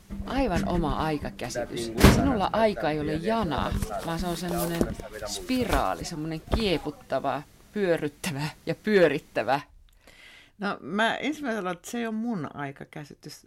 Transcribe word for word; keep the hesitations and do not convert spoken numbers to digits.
Aivan oma aikakäsitys. Sinulla aika ei ole jana, vaan se on semmoinen spiraali, semmoinen kieputtava, pyörryttävä ja pyörittävä. No mä ensimmäisellä, että se ei ole mun aikakäsitys.